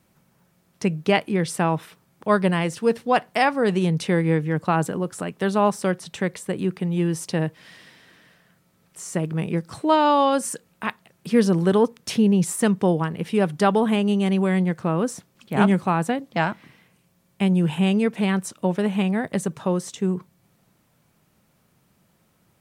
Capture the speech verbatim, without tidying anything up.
to get yourself organized with whatever the interior of your closet looks like. There's all sorts of tricks that you can use to segment your clothes. I, here's a little teeny simple one. If you have double hanging anywhere in your clothes, yep. in your closet, yeah, and you hang your pants over the hanger as opposed to